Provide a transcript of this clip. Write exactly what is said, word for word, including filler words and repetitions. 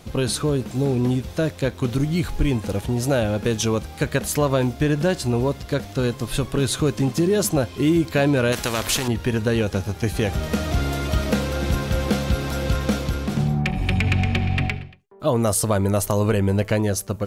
происходит, ну, не так, как у других принтеров. Не знаю, опять же, вот как это словами передать, но вот как-то это все происходит интересно, и камера это вообще не передает, этот эффект. А у нас с вами настало время наконец-то